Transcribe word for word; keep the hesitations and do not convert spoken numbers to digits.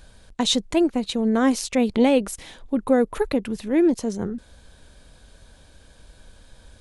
I should think that your nice straight legs would grow crooked with rheumatism.